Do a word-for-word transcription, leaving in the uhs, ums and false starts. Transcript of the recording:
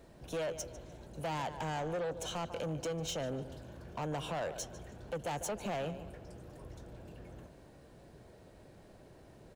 get that uh, little top indentation on the heart, but that's okay.